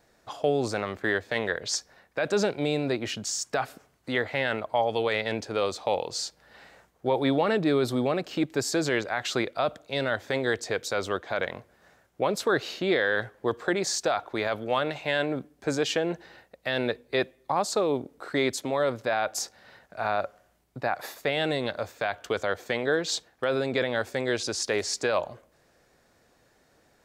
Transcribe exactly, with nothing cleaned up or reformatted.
holes in them for your fingers. That doesn't mean that you should stuff your hand all the way into those holes. What we want to do is we want to keep the scissors actually up in our fingertips as we're cutting. Once we're here, we're pretty stuck. We have one hand position, and it also creates more of that, uh, that fanning effect with our fingers rather than getting our fingers to stay still.